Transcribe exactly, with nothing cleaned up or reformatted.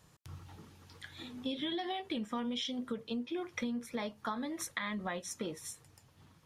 Irrelevant information could include things like comments and white space.